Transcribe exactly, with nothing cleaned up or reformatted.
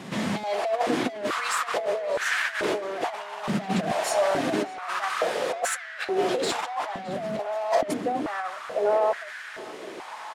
And there will be three simple rules for any metrics. So in the also, in case you don't know, in all, if you don't know, in all